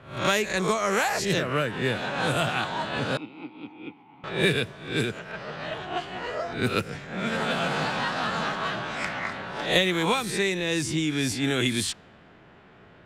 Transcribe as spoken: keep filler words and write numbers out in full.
make and got arrested. Yeah, right, yeah. Anyway, what I'm saying is he was, you know, he was